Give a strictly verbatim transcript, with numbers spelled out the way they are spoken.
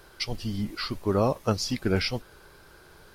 chantilly chocolat ainsi que la chantilly.